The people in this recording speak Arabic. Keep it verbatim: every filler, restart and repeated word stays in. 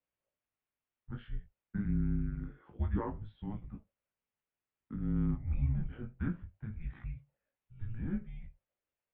ماشي. آه خد يا عم السؤال ده. آه مين الهداف التاريخي لنادي